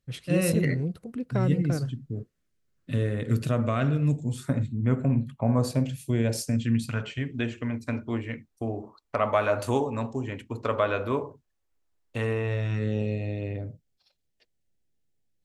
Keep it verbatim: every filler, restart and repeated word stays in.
Acho que ia ser É, muito e complicado, hein, é isso, cara? tipo, é, eu trabalho no curso, meu, como, como eu sempre fui assistente administrativo, desde que eu me entendo por, gen- por trabalhador, não por gente, por trabalhador, é,